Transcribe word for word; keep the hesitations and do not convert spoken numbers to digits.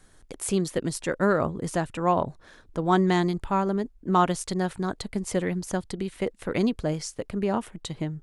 It seems that Mister Earl is, after all, the one man in Parliament modest enough not to consider himself to be fit for any place that can be offered to him.